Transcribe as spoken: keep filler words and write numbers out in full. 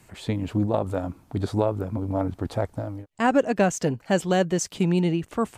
Our seniors, we love them. We just love them. We wanted to protect them. Abbott Augustine has led this community for